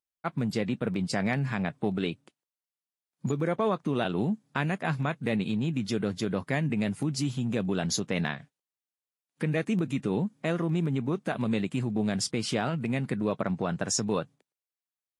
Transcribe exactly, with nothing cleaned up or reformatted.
menjadi perbincangan hangat publik. Beberapa waktu lalu, anak Ahmad Dhani ini dijodoh-jodohkan dengan Fuji hingga bulan Sutena. Kendati begitu, El Rumi menyebut tak memiliki hubungan spesial dengan kedua perempuan tersebut.